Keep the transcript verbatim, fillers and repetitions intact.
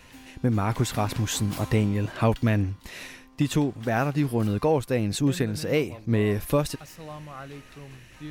med Markus Rasmussen og Daniel Hauptmann. De to værter de rundede gårsdagens udsendelse af med første